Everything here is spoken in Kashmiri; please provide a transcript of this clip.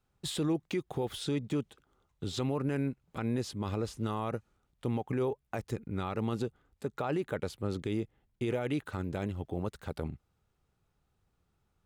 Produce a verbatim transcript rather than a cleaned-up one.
سلوک کہِ خوفہٕ سۭتۍ دِیُت زمورینن پننِس محلس نار تہٕ مۅکلیوو اتھِ نارٕ منٛزٕ تہٕ کالی کٹس منٛز گیہِ ایرانی خاندٲنی حکومت ختٕم۔